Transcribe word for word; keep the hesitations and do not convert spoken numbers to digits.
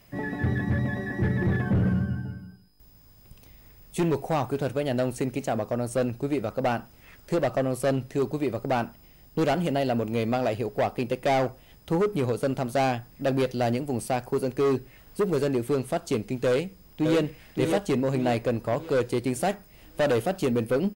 Chuyên mục khoa học kỹ thuật với nhà nông xin kính chào bà con nông dân, quý vị và các bạn. Thưa bà con nông dân, thưa quý vị và các bạn, nuôi rắn hiện nay là một nghề mang lại hiệu quả kinh tế cao, thu hút nhiều hộ dân tham gia, đặc biệt là những vùng xa khu dân cư, giúp người dân địa phương phát triển kinh tế. Tuy nhiên, để phát triển mô hình này cần có cơ chế chính sách, và để phát triển bền vững